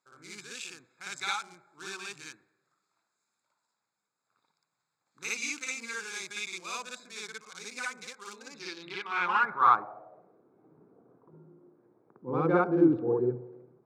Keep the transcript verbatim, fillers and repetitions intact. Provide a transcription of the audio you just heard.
or a musician has gotten religion. Maybe you came here today thinking, well, this would be a good, maybe I can get religion and get my life right. Well, I've got news for you.